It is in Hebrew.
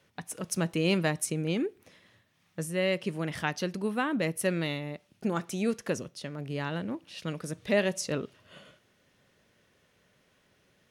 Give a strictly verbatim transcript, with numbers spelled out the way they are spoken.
עוצמתיים ועצימים. אז זה כיוון אחד של תגובה, בעצם תנועתיות כזאת שמגיעה לנו, יש לנו כזה פרץ של...